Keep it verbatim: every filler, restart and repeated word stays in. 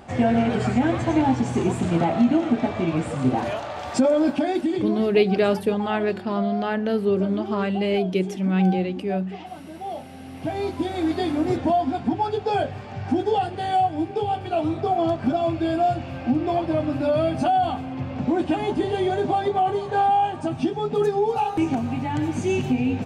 연회해주시면 참여하실 수 있습니다. 이동 부탁드리겠습니다. Bunu regülasyonlar ve kanunlarla zorunlu hale getirmen gerekiyor. 케이티의 이제 유니폼 부모님들 구두 안 돼요. 운동화입니다. 운동화 그라운드에는 운동화 여러분들. 자, 우리 케이티 이제 유니폼 입은 어린이들. 자, 기분도 우리 우울한 경기장 씨케이